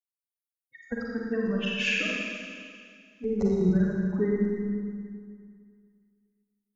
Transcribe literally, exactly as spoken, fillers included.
Ifatwa ry'amashusho y'imirimo yo kuri